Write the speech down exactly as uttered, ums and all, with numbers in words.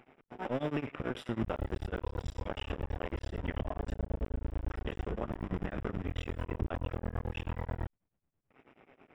only person that deserves a special place in your heart is the one who never makes you feel like you're an option.